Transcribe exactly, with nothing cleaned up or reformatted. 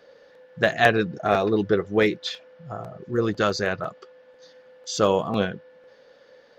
that added a uh, little bit of weight uh, really does add up. So I'm going to